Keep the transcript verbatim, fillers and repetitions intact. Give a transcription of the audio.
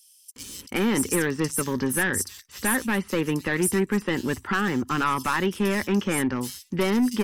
And irresistible desserts. Start by saving thirty-three percent with Prime on all body care and candles. Then get